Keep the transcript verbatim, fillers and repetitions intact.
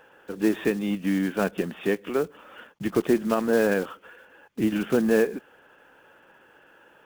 décennies du vingtième siècle. Du côté de ma mère, il venait